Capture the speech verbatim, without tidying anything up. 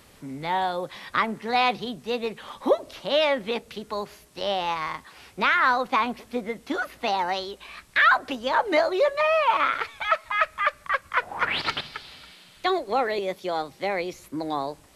No, I'm glad he did it. Who cares if people stare? Now, thanks to the Tooth Fairy, I'll be a millionaire. Don't worry if you're very small.